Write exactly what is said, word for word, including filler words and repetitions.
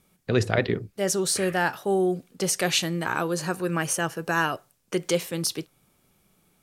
At least I do. There's also that whole discussion that I always have with myself about the difference between